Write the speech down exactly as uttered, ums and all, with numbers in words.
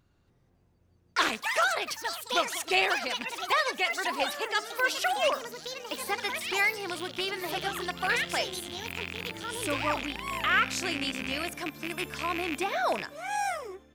I got it! We'll scare him! That'll get rid of his hiccups for sure! Except that scaring him was what gave him the hiccups in the first place. So what we actually need to do is completely calm him down.